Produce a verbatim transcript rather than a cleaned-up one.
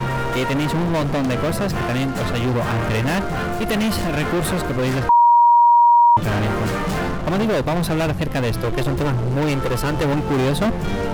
Eh, tenéis un montón de cosas que también os ayudo a entrenar y tenéis recursos que podéis entrenamiento. Como digo, vamos a hablar acerca de esto, que es un tema muy interesante, muy curioso,